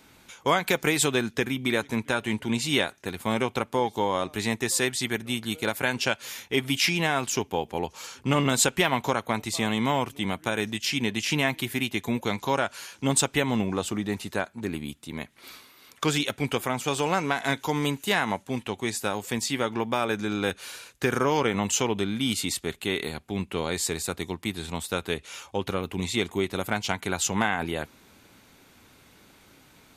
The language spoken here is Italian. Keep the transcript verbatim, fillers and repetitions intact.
Ho anche appreso del terribile attentato in Tunisia. Telefonerò tra poco al presidente Sebsi per dirgli che la Francia è vicina al suo popolo. Non sappiamo ancora quanti siano i morti, ma pare decine, decine anche i feriti, e comunque ancora non sappiamo nulla sull'identità delle vittime. Così appunto François Hollande, ma eh, commentiamo appunto questa offensiva globale del terrore, non solo dell'ISIS, perché eh, appunto a essere state colpite sono state, oltre alla Tunisia, il Kuwait e la Francia, anche la Somalia.